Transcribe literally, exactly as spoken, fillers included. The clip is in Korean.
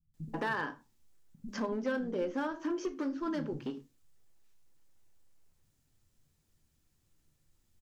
나 정전돼서 삼십 분 손해보기.